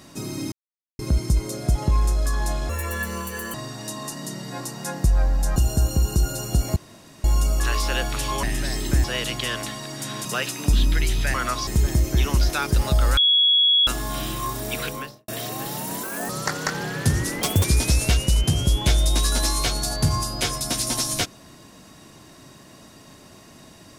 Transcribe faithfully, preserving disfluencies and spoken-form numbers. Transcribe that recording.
Say it again. Life moves pretty fast. You don't stop and look around. You could miss it.